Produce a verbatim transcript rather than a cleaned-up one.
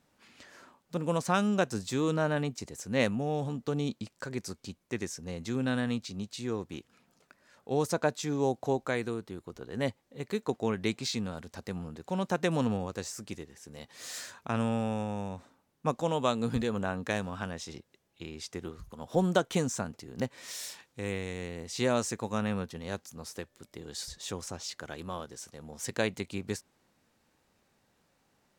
本当にこのさんがつじゅうしちにちですね、もう本当にいっかげつ切ってですね、じゅうしちにち日曜日、大阪中央公会堂ということでね、え結構これ歴史のある建物で、この建物も私好きでですね、あのーまあ、この番組でも何回も話してるこの本田健さんというね、えー、幸せ小金持ちのやっつのステップっていう小冊子から今はですね、もう世界的ベスト